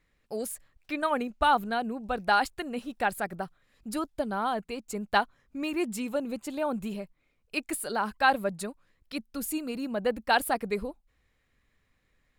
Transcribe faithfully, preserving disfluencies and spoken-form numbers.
ਉਸ ਘਿਣਾਉਣੀ ਭਾਵਨਾ ਨੂੰ ਬਰਦਾਸ਼ਤ ਨਹੀਂ ਕਰ ਸਕਦਾ ਜੋ ਤਣਾਅ ਅਤੇ ਚਿੰਤਾ ਮੇਰੇ ਜੀਵਨ ਵਿੱਚ ਲਿਆਉਂਦੀ ਹੈ। ਇੱਕ ਸਲਾਹਕਾਰ ਵਜੋਂ, ਕੀ ਤੁਸੀਂ ਮੇਰੀ ਮਦਦ ਕਰ ਸਕਦੇ ਹੋ?